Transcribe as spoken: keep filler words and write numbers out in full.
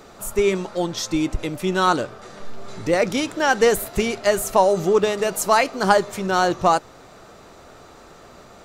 und steht im Finale. Der Gegner des T S V wurde in der zweiten Halbfinalpartie